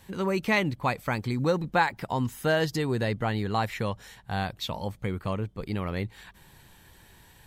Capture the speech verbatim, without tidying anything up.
the weekend, quite frankly. We'll be back on Thursday with a brand new live show, uh, sort of pre-recorded, but you know what I mean.